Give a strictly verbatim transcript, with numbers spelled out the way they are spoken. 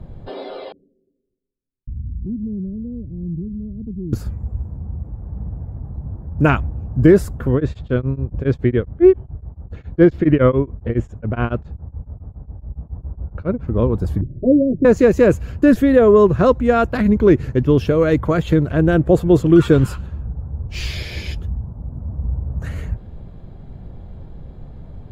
Eat more mango and drink more apple juice. Now, this question, this video, beep, this video is about, I kind of forgot what this video, oh yes, yes, yes, this video will help you out technically. It will show a question and then possible solutions. Shh.